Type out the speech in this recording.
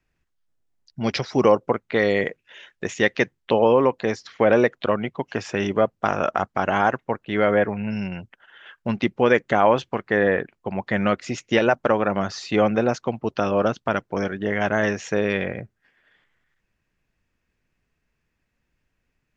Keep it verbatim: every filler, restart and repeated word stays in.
mucho furor porque decía que todo lo que es- fuera electrónico que se iba pa- a parar porque iba a haber un, un tipo de caos porque como que no existía la programación de las computadoras para poder llegar a ese...